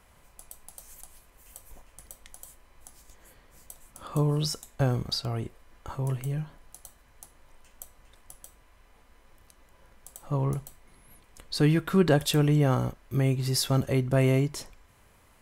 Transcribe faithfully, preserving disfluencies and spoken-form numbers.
holes, um, sorry, hole here, hole. So you could actually uh, make this one eight by eight